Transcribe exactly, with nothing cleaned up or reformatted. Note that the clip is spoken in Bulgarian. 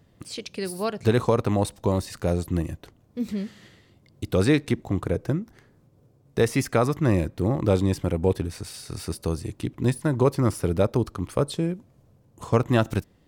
Всички да говорят. Дали хората могат спокойно да си изказват мнението. Mm-hmm. И този екип конкретен, те си изказват мнението, даже ние сме работили с, с, с този екип. Наистина готина средата от към това, че хората нямат пред...